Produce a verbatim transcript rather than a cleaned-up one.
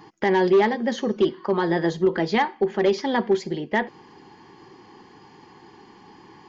Tant el diàleg de sortir com el de desbloquejar ofereixen la possibilitat